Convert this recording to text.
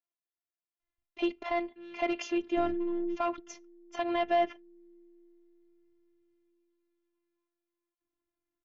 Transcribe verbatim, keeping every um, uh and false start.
Peipen, cerrig llwydion, ffawt, tangnefedd.